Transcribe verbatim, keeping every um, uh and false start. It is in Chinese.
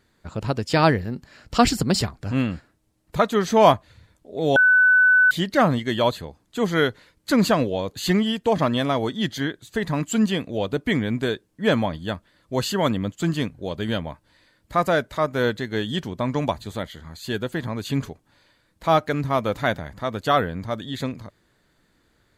和他的家人，他是怎么想的？嗯，他就是说啊，我提这样的一个要求，就是正像我行医多少年来，我一直非常尊敬我的病人的愿望一样，我希望你们尊敬我的愿望。他在他的这个遗嘱当中吧，就算是啊，写得非常的清楚。他跟他的太太、他的家人、他的医生，他